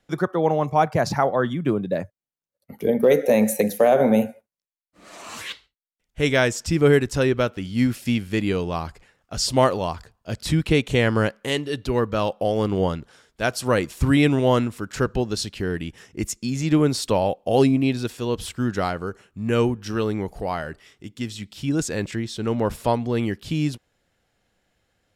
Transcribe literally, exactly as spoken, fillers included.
The Crypto one oh one podcast. How are you doing today? I'm doing great, thanks. Thanks for having me. Hey guys, Tivo here to tell you about the Eufy Video Lock, a smart lock, a two K camera, and a doorbell all in one. That's right, three in one for triple the security. It's easy to install. All you need is a Phillips screwdriver, no drilling required. It gives you keyless entry, so no more fumbling your keys.